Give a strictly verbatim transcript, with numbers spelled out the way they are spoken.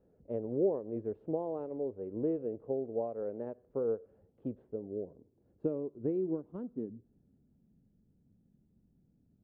and warm. These are small animals. They live in cold water, and that fur keeps them warm. So they were hunted